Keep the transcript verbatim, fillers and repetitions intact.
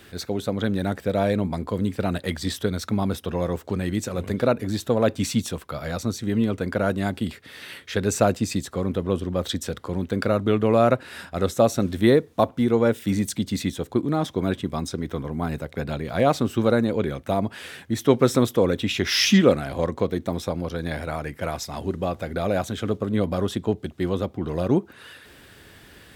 Dneska už samozřejmě měna, která je jenom bankovní, která neexistuje. Dneska máme sto dolarovku nejvíc, ale tenkrát existovala tisícovka. A já jsem si vyměnil tenkrát nějakých šedesát tisíc korun, to bylo zhruba třicet korun. Tenkrát byl dolar a dostal jsem dvě papírové fyzické tisícovky. U nás v Komerční bance mi to normálně takhle dali. A já jsem suverénně odjel tam, vystoupil jsem z toho letiště, šílené horko, teď tam samozřejmě hráli krásná hudba a tak dále. Já jsem šel do prvního baru si koupit pivo za půl dolaru.